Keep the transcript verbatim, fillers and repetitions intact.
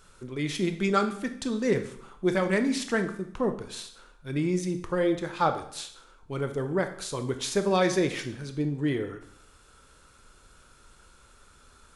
Evidently she had been unfit to live, without any strength of purpose, an easy prey to habits, one of the wrecks on which civilization has been reared.